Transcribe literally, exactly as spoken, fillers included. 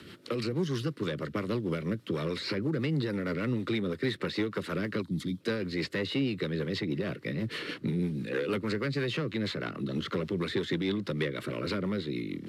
Els abusos de poder per part del govern actual segurament generaran un clima de crispació que farà que el conflicte existeixi i que, a més a més, sigui llarg. Eh? La conseqüència d'això, quina serà? Doncs que la població civil també agafarà les armes i